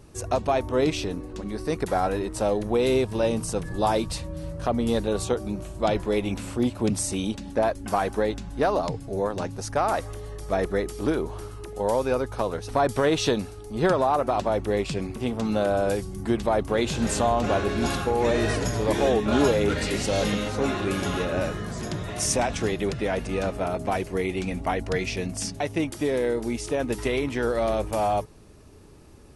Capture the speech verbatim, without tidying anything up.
It's a vibration. When you think about it, it's a wavelengths of light coming in at a certain vibrating frequency that vibrate yellow, or like the sky, vibrate blue, or all the other colors. Vibration. You hear a lot about vibration. Came from the Good Vibration song by the Beach Boys. So the whole New Age is uh, completely uh, saturated with the idea of uh, vibrating and vibrations. I think there we stand the danger of uh,